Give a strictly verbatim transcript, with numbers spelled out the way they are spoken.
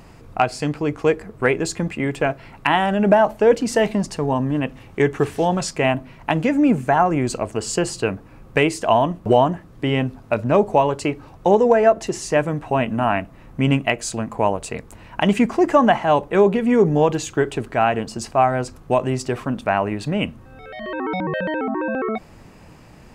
I'd simply click Rate this computer, and in about thirty seconds to one minute, it would perform a scan and give me values of the system based on one being of no quality all the way up to seven point nine, meaning excellent quality. And if you click on the help, it will give you a more descriptive guidance as far as what these different values mean.